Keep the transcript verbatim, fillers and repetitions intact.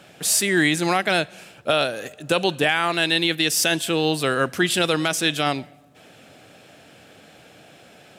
series, and we're not going to uh, double down on any of the essentials or, or preach another message on